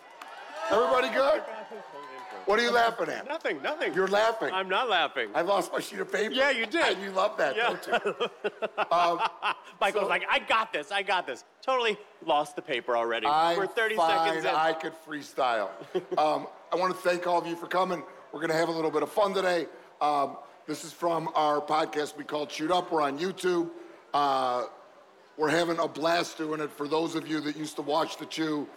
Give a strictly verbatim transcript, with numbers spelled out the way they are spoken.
Everybody good? What are you laughing at? Nothing, nothing. You're laughing. I'm not laughing. I lost my sheet of paper. Yeah, you did. And you love that, yeah. don't you? um, Michael's so, like, I got this, I got this. Totally lost the paper already. I'm We're thirty fine. seconds in. I could freestyle. um, I want to thank all of you for coming. We're going to have a little bit of fun today. Um, this is from our podcast we call Shoot Up. We're on YouTube. Uh, we're having a blast doing it. For those of you that used to watch The Chew,